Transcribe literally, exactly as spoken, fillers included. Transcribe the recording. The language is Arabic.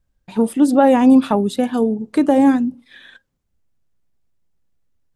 وفلوس بقى يعني محوشاها وكده يعني.